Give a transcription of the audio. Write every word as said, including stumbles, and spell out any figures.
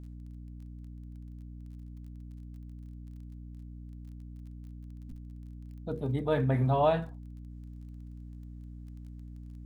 Tôi tưởng đi bơi mình thôi.